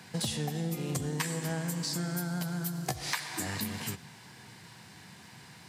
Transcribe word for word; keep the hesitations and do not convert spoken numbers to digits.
주님은 항상 나를